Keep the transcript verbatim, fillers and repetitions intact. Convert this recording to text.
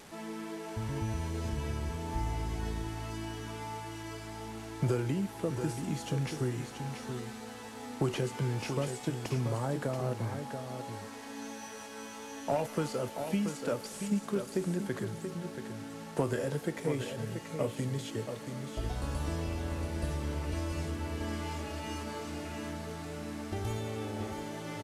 The leaf of this eastern tree, which has been entrusted to my garden, offers a feast of secret significance for the edification of the initiate.